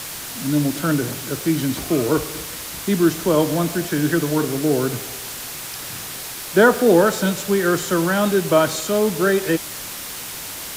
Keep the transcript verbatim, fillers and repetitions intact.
And then we'll turn to Ephesians four. Hebrews twelve, one through two. Hear the word of the Lord. Therefore, since we are surrounded by so great a